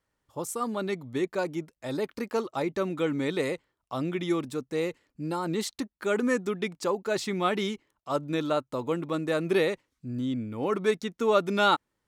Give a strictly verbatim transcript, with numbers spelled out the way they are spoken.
ಹೊಸ ಮನೆಗ್ ಬೇಕಾಗಿದ್ ಎಲೆಕ್ಟ್ರಿಕಲ್ ಐಟಮ್ಗಳ್ ಮೇಲೆ ಅಂಗ್ಡಿಯೋರ್ ಜೊತೆ ನಾನೆಷ್ಟ್ ಕಡ್ಮೆ ದುಡ್ಡಿಗ್ ಚೌಕಾಶಿ ಮಾಡಿ ಅದ್ನೆಲ್ಲ ತಗೊಂಡ್ಬಂದೆ ಅಂದ್ರೆ ನೀನ್ ನೋಡ್ಬೇಕಿತ್ತು ಅದ್ನ!